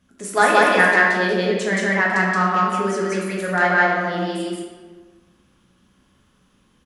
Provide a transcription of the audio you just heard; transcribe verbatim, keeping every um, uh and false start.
The slight Captain Kidd returned Captain Hawkins, who was a recent survivor in the eighties.